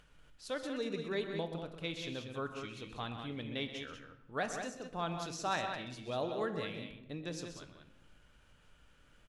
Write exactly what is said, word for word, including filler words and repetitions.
Certainly the great multiplication of virtues upon human nature resteth upon societies well ordained and disciplined.